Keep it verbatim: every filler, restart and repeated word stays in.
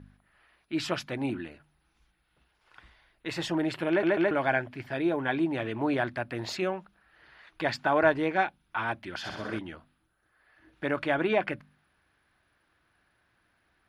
y sostenible. Ese suministro eléctrico lo garantizaría una línea de muy alta tensión que hasta ahora llega a Atios, a Porriño, pero que habría que